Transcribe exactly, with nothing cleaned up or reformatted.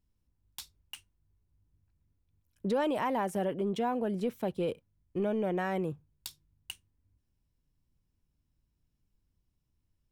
joni alasara ɗum jangol jiffake nonno nane.